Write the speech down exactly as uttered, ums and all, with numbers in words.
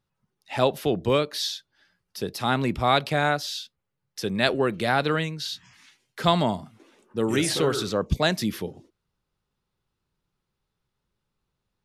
helpful books to timely podcasts to network gatherings. Come on. The yes, resources sir. are plentiful.